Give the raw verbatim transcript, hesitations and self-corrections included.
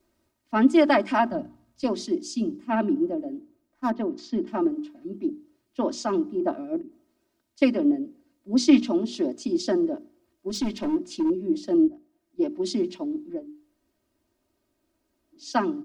凡接待他的，就是信他名的人，他就赐他们权柄，做上帝的儿女。这个人不是从血气生的，不是从情欲生的，也不是从人上